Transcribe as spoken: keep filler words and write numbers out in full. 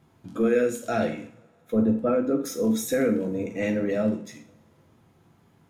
Goya's eye for the paradox of ceremony and reality.